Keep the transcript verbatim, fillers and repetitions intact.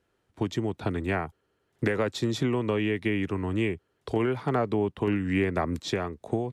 보지 못하느냐? 내가 진실로 너희에게 이르노니 돌 하나도 돌 위에 남지 않고